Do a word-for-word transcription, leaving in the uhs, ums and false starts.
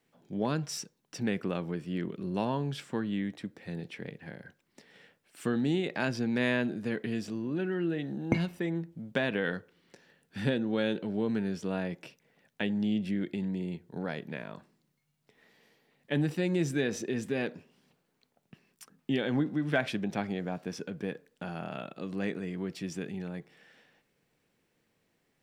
wants to make love with you, longs for you to penetrate her. For me, as a man, there is literally nothing better than when a woman is like, I need you in me right now. And the thing is this, is that, you know, and we, we've actually been talking about this a bit uh, lately, which is that, you know, like,